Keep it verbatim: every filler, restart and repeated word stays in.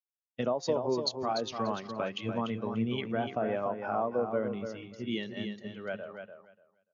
It also holds prize drawings by Giovanni Bellini, Raphael, Paolo Veronese, Titian, and Tintoretto.